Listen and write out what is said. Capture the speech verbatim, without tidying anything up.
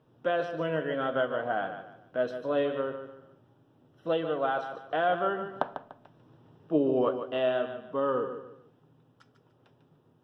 Best wintergreen I've ever had. Best flavor. Flavor lasts forever. Forever.